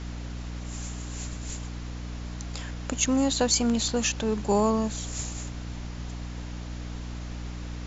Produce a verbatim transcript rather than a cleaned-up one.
почему я совсем не слышу твой голос